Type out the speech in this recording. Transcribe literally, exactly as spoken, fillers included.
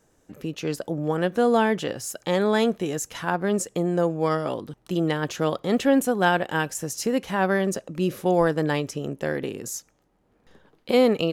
features one of the largest and lengthiest caverns in the world. The natural entrance allowed access to the caverns before the nineteen thirties. In